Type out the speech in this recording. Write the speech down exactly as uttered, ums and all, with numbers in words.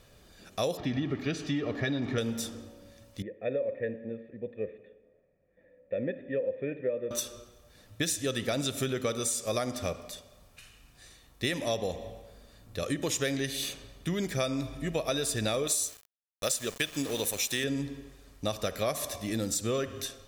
auch die Liebe Christi erkennen könnt, die alle Erkenntnis übertrifft, damit ihr erfüllt werdet, bis ihr die ganze Fülle Gottes erlangt habt. Dem aber, der überschwänglich tun kann über alles hinaus, was wir bitten oder verstehen, nach der Kraft, die in uns wirkt,